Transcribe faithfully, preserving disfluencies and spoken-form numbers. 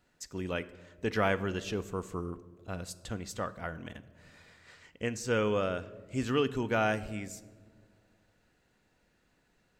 basically like the driver, the chauffeur for uh, Tony Stark, Iron Man. And so uh, he's a really cool guy. He's